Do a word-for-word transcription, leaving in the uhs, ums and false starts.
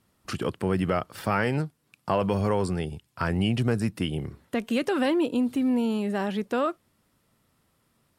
Čuť odpoveď iba fajn alebo hrozný a nič medzi tým. Tak je to veľmi intimný zážitok.